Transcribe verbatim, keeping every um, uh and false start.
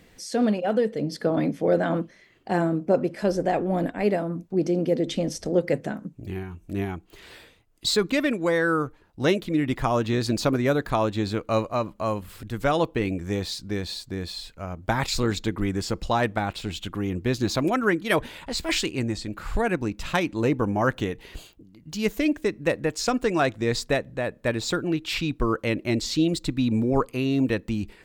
so many other things going for them. Um, but because of that one item, we didn't get a chance to look at them. Yeah, yeah. So given where Lane Community College is and some of the other colleges of of, of developing this this this uh, bachelor's degree, this applied bachelor's degree in business, I'm wondering, you know, especially in this incredibly tight labor market, do you think that that, that something like this that that that is certainly cheaper and, and seems to be more aimed at the